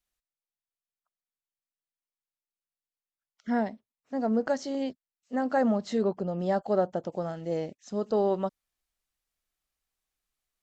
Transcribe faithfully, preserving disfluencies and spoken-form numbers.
はい。なんか昔、何回も中国の都だったとこなんで、相当、ま、